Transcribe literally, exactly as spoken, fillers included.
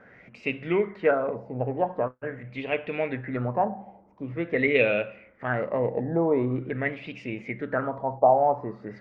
C'est de l'eau qui a, c'est une rivière qui arrive directement depuis les montagnes, ce qui fait qu'elle est, euh, enfin, euh, l'eau est, est magnifique, c'est c'est totalement transparent, c'est c'est